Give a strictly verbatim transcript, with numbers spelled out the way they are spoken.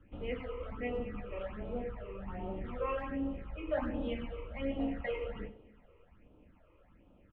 es proceso de desarrollo y también en el